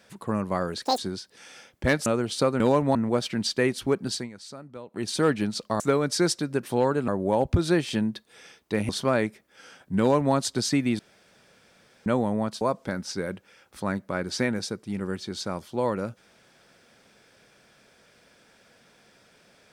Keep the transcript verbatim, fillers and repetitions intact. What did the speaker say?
coronavirus cases. Pence and other southern and western states witnessing a Sunbelt resurgence are, though insisted that Florida are well positioned to handle the spike. No one wants to see these. No one wants to up, Pence said, flanked by DeSantis at the University of South Florida.